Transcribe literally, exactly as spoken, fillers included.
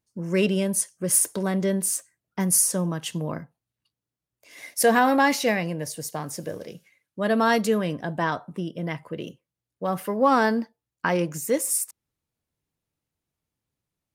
radiance, resplendence, and so much more. So how am I sharing in this responsibility? What am I doing about the inequity? Well, for one, I exist